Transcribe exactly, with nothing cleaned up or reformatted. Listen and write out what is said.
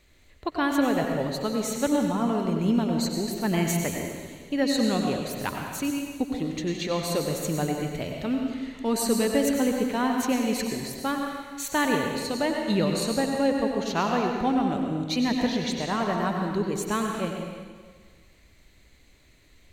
Pokazalo je da poslovi s vrlo malo ili nimalo iskustva nestaju i da su mnogi Australci, uključujući osobe s invaliditetom, osobe bez kvalifikacija ili iskustva, starije osobe i osobe koje pokušavaju ponovno ući na tržište rada nakon duge stanke,